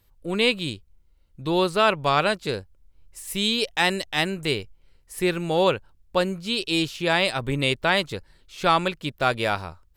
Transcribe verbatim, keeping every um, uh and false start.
उ'नें गी दो ज्हार बारां च सी ऐन्न ऐन्न दे सिरमौर पं'जी एशियाई अभिनेताएं च शामल कीता गेआ हा।